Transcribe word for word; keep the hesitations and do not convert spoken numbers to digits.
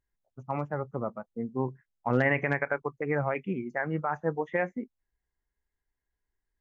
তো সমস্যাগ্রস্ত ব্যাপার। কিন্তু অনলাইনে কেনাকাটা করতে গেলে হয় কি, যে আমি বাসায় বসে আছি,